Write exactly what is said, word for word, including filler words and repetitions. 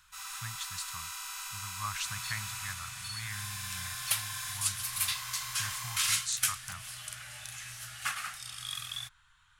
flinch this time. With a rush they came together, rearing in the air, jaws wide apart. Their forefeet struck out.